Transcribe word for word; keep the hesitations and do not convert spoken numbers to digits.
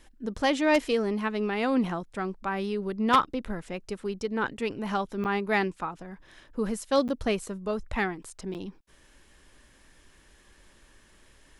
The pleasure I feel in having my own health drunk by you would not be perfect if we did not drink the health of my grandfather, who has filled the place of both parents to me.